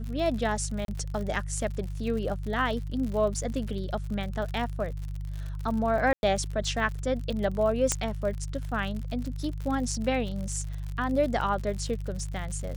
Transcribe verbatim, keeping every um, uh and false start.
readjustment of the accepted theory of life involves a degree of mental effort, a more or less protracted and laborious efforts to find and to keep one's bearings under the altered circumstances.